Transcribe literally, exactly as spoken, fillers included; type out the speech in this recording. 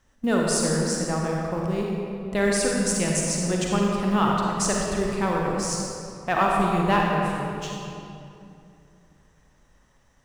No, sir, said Albert coldly. There are circumstances in which one cannot, except through cowardice. I offer you that refuge.